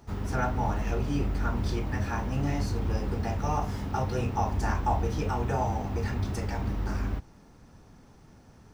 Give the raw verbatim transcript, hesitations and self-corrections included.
สำหรับหมอนะคะวิธีความคิดนะคะง่ายๆสุดเลยคุณแต่ก็เอาตัวเองออกจากออกไปที่ outdoor ไปทำกิจกรรมต่าง